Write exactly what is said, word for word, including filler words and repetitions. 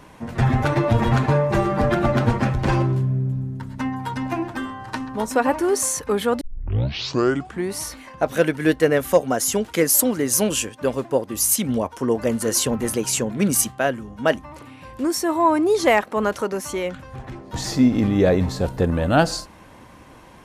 Bonsoir à tous, aujourd'hui plus. Après le bulletin d'information, quels sont les enjeux d'un report de six mois pour l'organisation des élections municipales au Mali? Nous serons au Niger pour notre dossier. S'il y a une certaine menace,